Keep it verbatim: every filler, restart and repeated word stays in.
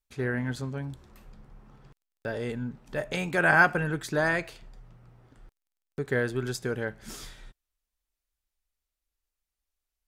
clearing or something. That ain't that ain't gonna happen, it looks like. Who cares? We'll just do it here.